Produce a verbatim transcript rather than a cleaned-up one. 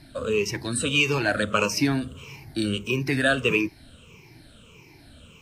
eh, se ha conseguido la reparación eh, integral de veinte